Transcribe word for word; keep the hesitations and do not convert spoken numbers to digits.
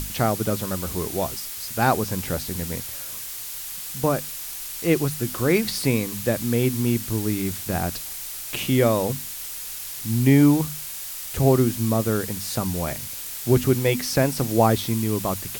child that doesn't remember who it was. So that was interesting to me. But it was the grave scene that made me believe that Kyo knew Toru's mother in some way, which would make sense of why she knew about the